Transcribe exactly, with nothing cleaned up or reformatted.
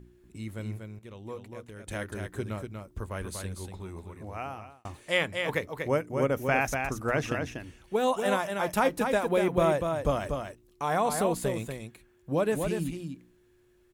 even, even get a look, get a look at their attacker. They could not, could not provide, provide a single, single clue of what he Wow. Was. And, and okay, okay. What, what, what a fast, fast progression. progression. Well, well, and I, and I, I typed, I typed it that, it that way, but, but, but, but I also, I also think, think, what if what he... If he